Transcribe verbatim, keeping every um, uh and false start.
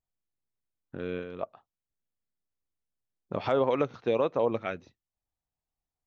آه لا. لو حابب اقول لك اختيارات اقول لك عادي.